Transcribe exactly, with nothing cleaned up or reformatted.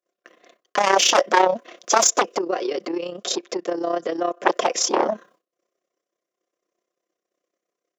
uh, shut down. Just stick to what you're doing. Keep to the law. The law protects you.